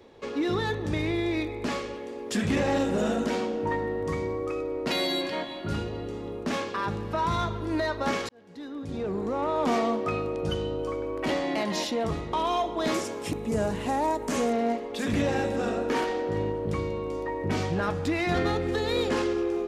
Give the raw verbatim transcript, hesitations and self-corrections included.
You and me together. I thought never to do you wrong, and she'll always keep you happy together. Now, dear, the thing